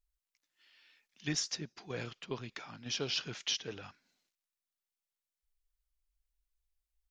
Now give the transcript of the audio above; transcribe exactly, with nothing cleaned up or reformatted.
Liste puerto-ricanischer Schriftsteller